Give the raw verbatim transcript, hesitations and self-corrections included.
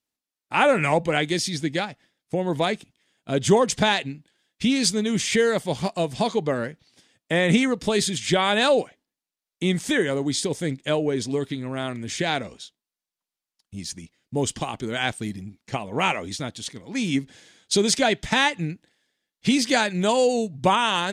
I don't know, but I guess he's the guy. Former Viking. Uh, George Patton, he is the new sheriff of, of Huckleberry, and he replaces John Elway. In theory, although we still think Elway's lurking around in the shadows. He's the most popular athlete in Colorado. He's not just going to leave. So this guy Patton, he's got no bond.